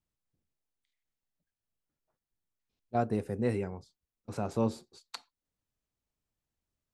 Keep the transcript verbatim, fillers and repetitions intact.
Claro, te defendés, digamos. O sea, sos,